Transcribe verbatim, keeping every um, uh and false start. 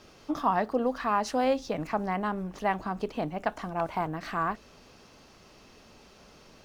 ต้องขอให้คุณลูกค้าช่วยเขียนคำแนะนำแสดงความคิดเห็นให้กับทางเราแทนนะคะ